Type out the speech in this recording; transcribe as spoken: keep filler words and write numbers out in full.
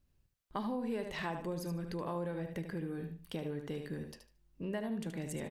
A hóhélt hátborzongató aura vette körül, kerülték őt. De nem csak ezért.